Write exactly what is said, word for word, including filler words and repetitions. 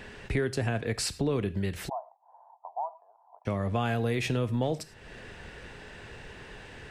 appeared to have exploded mid-flight, which are a violation of multi